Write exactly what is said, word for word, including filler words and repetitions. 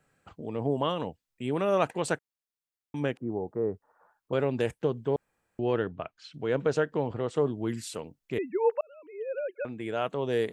uno es humano. Y una de las cosas que me equivoqué fueron de estos dos quarterbacks. Voy a empezar con Russell Wilson, que yo para mí era candidato de